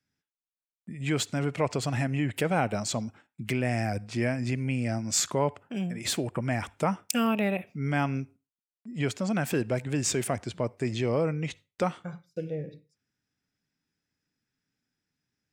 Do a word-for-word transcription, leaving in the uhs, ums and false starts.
just när vi pratar om sådana här mjuka värden som glädje, gemenskap, mm. det är svårt att mäta. Ja, det är det. Men just en sån här feedback visar ju faktiskt på att det gör nytta. Absolut.